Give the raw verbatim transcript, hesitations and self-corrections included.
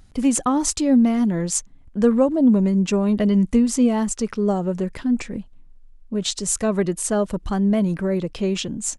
To these austere manners, the Roman women joined an enthusiastic love of their country, which discovered itself upon many great occasions.